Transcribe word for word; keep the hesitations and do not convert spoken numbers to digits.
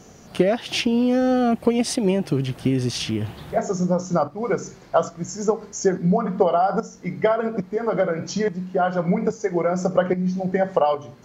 quer tinha conhecimento de que existia. Essas assinaturas, elas precisam ser monitoradas e tendo a garantia de que haja muita segurança para que a gente não tenha fraude.